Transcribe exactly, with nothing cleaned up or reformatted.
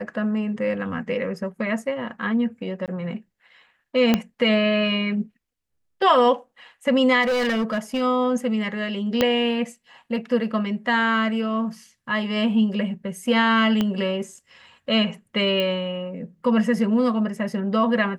exactamente de la materia. Eso fue hace años que yo terminé. Este, todo, seminario de la educación, seminario del inglés, lectura y comentarios, ahí ves inglés especial, inglés, este, conversación uno, conversación dos, gramática